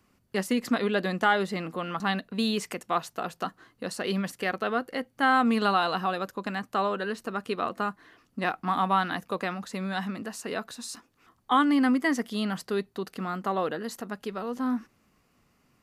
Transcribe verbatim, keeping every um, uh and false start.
Ja siksi mä yllätyin täysin, kun mä sain viisikymmentä vastausta, jossa ihmiset kertoivat, että millä lailla he olivat kokeneet taloudellista väkivaltaa. Ja mä avaan näitä kokemuksia myöhemmin tässä jaksossa. Anniina, miten sä kiinnostuit tutkimaan taloudellista väkivaltaa?